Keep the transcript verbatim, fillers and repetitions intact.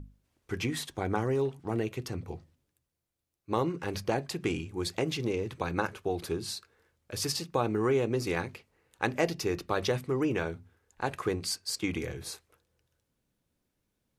Produced by Mariel Runacre Temple. Mum and Dad-to-Be was engineered by Matt Walters, assisted by Maria Miziak, and edited by Jeff Marino at Quince Studios.